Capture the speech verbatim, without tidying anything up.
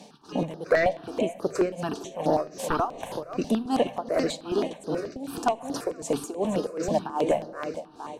Und dann diskutieren wir vorab, wie immer an dieser Stelle, zum Auftakt von der Session mit unseren beiden